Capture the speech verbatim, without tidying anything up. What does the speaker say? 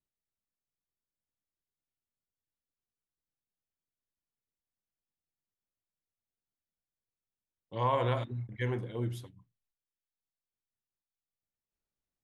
اه لا لا، جامد قوي بصراحه.